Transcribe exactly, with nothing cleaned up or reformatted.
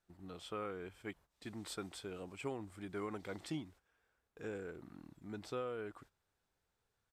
og så øh, fik de den sendt til reparation, fordi det var under garantien. Øh, men så øh, kunne